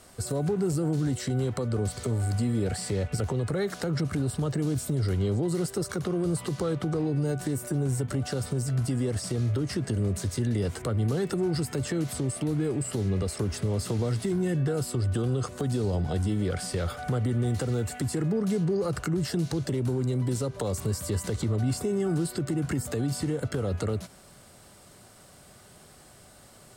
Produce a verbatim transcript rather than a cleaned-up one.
Свобода за вовлечение подростков в диверсии. Законопроект также предусматривает снижение возраста, с которого наступает уголовная ответственность за причастность к диверсиям, до четырнадцати лет. Помимо этого ужесточаются условия условно-досрочного освобождения для осужденных по делам о диверсиях. Мобильный интернет в Петербурге был отключен по требованиям безопасности. С таким объяснением выступили представители оператора